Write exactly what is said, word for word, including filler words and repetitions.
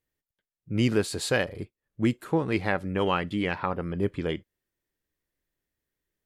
Needless to say, we currently have no idea how to manipulate